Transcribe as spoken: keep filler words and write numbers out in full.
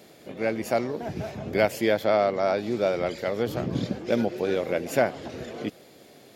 Realizarlo, gracias a la ayuda de la alcaldesa, lo hemos podido realizar.